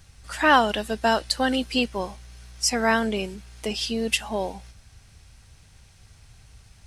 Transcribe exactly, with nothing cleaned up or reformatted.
Crowd of about twenty people surrounding the huge hole.